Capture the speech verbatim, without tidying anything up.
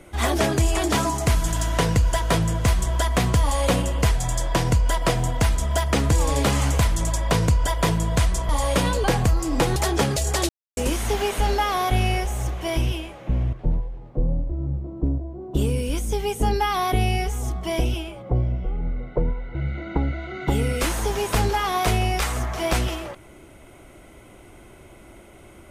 I don't need no